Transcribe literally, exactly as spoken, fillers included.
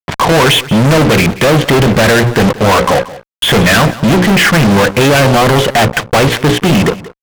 Of course, nobody does data better than Oracle. So now you can train your A I models at twice the speed